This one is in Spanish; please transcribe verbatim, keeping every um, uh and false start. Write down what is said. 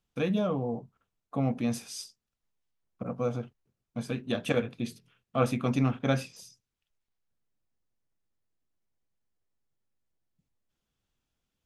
estrella o cómo piensas para poder hacer? Estoy- Ya, chévere, listo. Ahora sí, continúa, gracias.